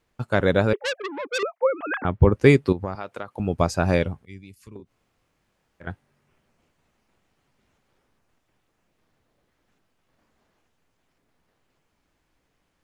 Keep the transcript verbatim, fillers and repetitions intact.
Las carreras de por ti y tú vas atrás como pasajero y disfrutas.